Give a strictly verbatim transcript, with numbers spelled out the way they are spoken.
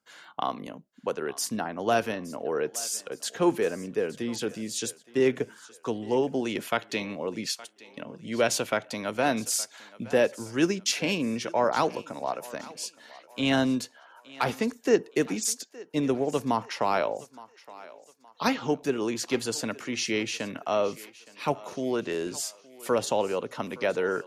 Um, you know, whether it's nine eleven or it's it's COVID. I mean, these are these just big, globally affecting, or at least you know, U S affecting events that really change our outlook on a lot of things. And I think that at least in the world of mock trial, I hope that it at least gives us an appreciation of how cool it is for us all to be able to come together